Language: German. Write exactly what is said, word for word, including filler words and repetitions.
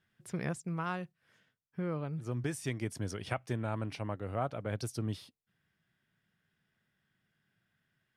zum ersten Mal hören. So ein bisschen geht's mir so. Ich habe den Namen schon mal gehört, aber hättest du mich